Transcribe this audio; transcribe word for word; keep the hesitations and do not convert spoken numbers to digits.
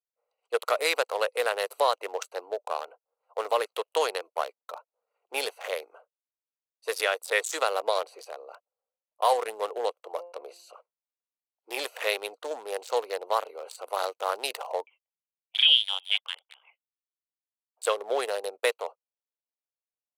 jotka eivät ole eläneet vaatimusten mukaan, on valittu toinen paikka, Niflheim. Se sijaitsee syvällä maan sisällä, auringon ulottumattomissa. Niflheimin tummien solien varjoissa vaeltaa Nidhogg. Se on muinainen peto,